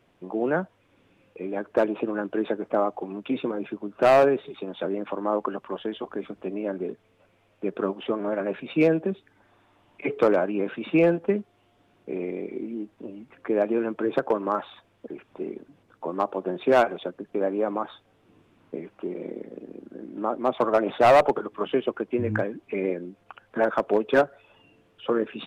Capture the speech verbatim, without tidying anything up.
ninguna. Lactalis era una empresa que estaba con muchísimas dificultades y se nos había informado que los procesos que ellos tenían de, de producción no eran eficientes. Esto la haría eficiente eh, y, y quedaría una empresa con más este, con más potencial, o sea que quedaría más este, más, más organizada, porque los procesos que tiene eh, Granja Pocha son eficientes.